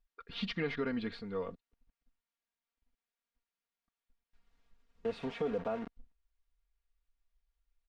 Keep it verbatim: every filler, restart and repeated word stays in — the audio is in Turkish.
hiç güneş göremeyeceksin diyorlardı. Ya şimdi şöyle, ben